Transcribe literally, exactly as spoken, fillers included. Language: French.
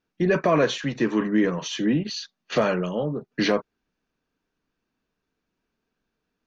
Il a par la suite évolué en Suisse, Finlande, Japon.